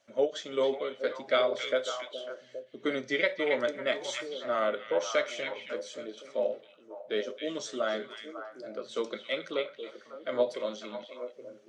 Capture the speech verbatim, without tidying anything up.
omhoog zien lopen, de verticale schets. We kunnen direct door met Next naar de cross-section. Dat is in dit geval deze onderste lijn. En dat is ook een enkele. En wat we dan zien